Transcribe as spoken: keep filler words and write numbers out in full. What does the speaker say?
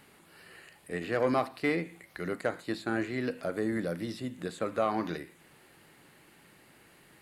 Et j'ai remarqué que le quartier Saint-Gilles avait eu la visite des soldats anglais.